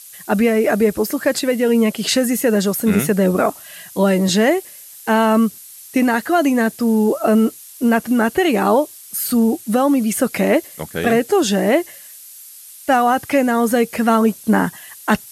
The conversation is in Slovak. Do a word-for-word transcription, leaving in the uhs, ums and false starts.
aby aj, aby aj posluchači vedeli nejakých šesťdesiat až osemdesiat mm. eur. Lenže um, tie náklady na, tú, um, na ten materiál sú veľmi vysoké, okay. pretože tá látka je naozaj kvalitná. A